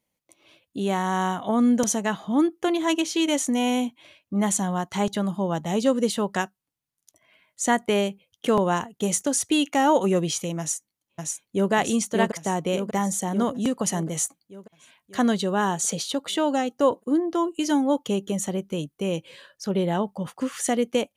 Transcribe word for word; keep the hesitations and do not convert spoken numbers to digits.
いやー、温度差が本当に激しいですね。皆さんは体調の方は大丈夫でしょうか？さて、今日はゲストスピーカーをお呼びしています。ヨガインストラクターでダンサーのゆうこさんです。彼女は摂食障害と運動依存を経験されていて、それらを克服されて